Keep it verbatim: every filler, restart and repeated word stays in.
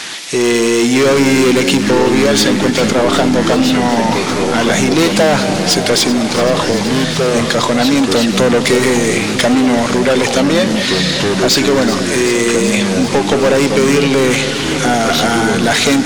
Eh, y hoy el equipo vial se encuentra trabajando camino a las isletas, se está haciendo un trabajo de encajonamiento en todo lo que es caminos rurales también, así que bueno, eh, un poco por ahí pedirle a, a la gente